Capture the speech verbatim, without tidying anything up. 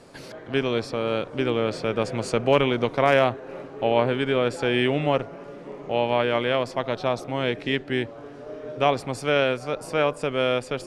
Vidjeli se, vidjeli se da smo se borili do kraja, ovaj, vidjeli se i umor, ovaj, ali evo svaka čast mojoj ekipi. Dali smo sve, sve, sve od sebe, sve što